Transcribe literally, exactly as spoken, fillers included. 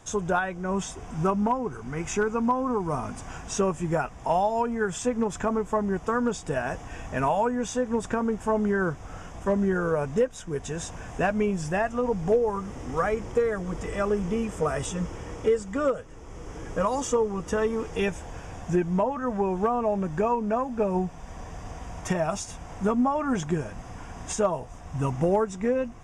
Also diagnose the motor. Make sure the motor runs. So if you got all your signals coming from your thermostat and all your signals coming from your from your uh, dip switches, that means that little board right there with the L E D flashing is good. It also will tell you if the motor will run on the go no go test. The motor's good. So the board's good,